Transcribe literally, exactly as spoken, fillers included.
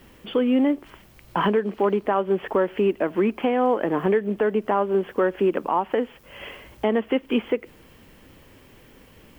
units, one hundred forty thousand square feet of retail and one hundred thirty thousand square feet of office, and a fifty-six